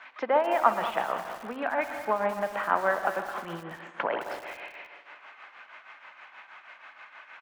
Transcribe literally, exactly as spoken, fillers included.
Today on the show, we are exploring the power of a clean slate.